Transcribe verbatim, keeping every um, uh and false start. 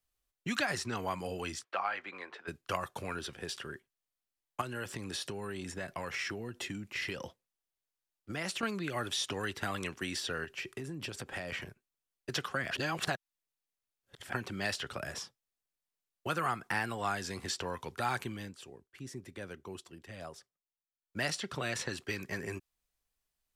You guys know I'm always diving into the dark corners of history, unearthing the stories that are sure to chill. Mastering the art of storytelling and research isn't just a passion, it's a craft. Now, turn to masterclass. Whether I'm analyzing historical documents or piecing together ghostly tales, Masterclass has been an